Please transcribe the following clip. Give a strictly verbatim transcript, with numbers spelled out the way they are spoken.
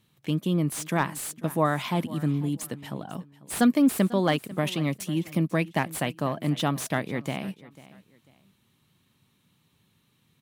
thinking in stress before our head even leaves the pillow. Something simple like brushing your teeth can break that cycle and jumpstart your day.